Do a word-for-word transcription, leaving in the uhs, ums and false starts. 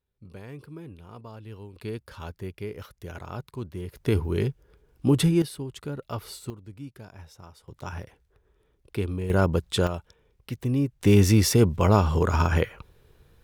Bank میں نابالغوں کے کھاتے کے اختیارات کو دیکھتے ہوئے مجھے یہ سوچ کر افسردگی کا احساس ہوتا ہے کہ میرا بچہ کتنی تیزی سے بڑا ہو رہا ہے۔